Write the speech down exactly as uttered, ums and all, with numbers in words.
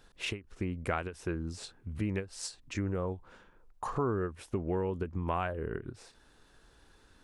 shapely goddesses, Venus, Juno, curves the world admires.